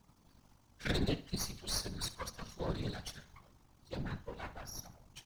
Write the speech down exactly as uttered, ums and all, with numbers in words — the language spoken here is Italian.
Credette si fosse nascosta fuori e la cercò, chiamando la bassa voce.